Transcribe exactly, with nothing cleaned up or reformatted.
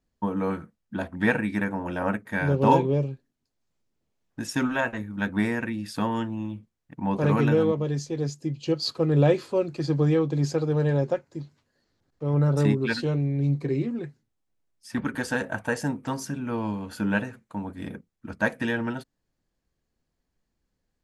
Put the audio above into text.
o los BlackBerry, que era como la marca Los top BlackBerry. de celulares, BlackBerry, Sony, Para que Motorola luego también. apareciera Steve Jobs con el iPhone que se podía utilizar de manera táctil. Fue una Sí, claro. revolución increíble. Sí, porque o sea, hasta ese entonces los celulares, como que los táctiles al menos,